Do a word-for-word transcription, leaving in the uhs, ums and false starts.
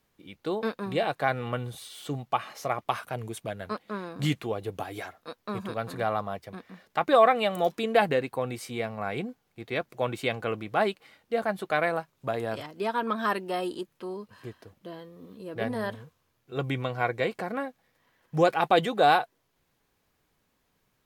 itu Mm-mm. dia akan mensumpah serapahkan Gus Banan. Mm-mm. Gitu aja bayar. Mm-mm. Gitu kan segala macam. Mm-mm. Tapi orang yang mau pindah dari kondisi yang lain gitu ya, kondisi yang lebih baik, dia akan sukarela bayar. Ya, dia akan menghargai itu. Gitu. Dan ya Dan benar. Lebih menghargai karena buat apa juga